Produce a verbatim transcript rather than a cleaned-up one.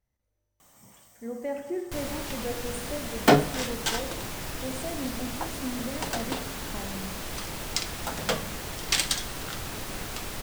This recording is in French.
L'opercule présent chez d'autres espèces de gastéropodes possède une fonction similaire à l'épicrâne.